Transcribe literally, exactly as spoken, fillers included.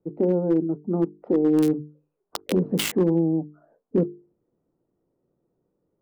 יותר נותנות איזשהו